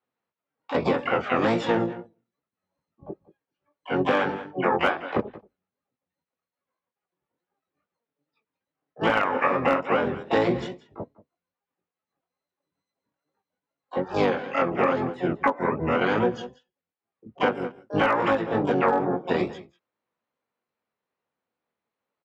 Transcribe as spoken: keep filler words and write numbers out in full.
Take your confirmation, and then you're back. Now on that web page, and here I'm going to upload my image. Just now let it in the normal page.